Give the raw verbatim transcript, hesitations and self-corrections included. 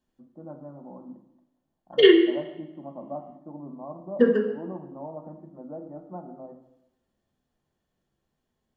قلت لها زي ما بقول لك، انا ما اشتغلتش وما طلعتش الشغل النهارده، قلت له ان هو ما كانش في مزاج يسمع لانه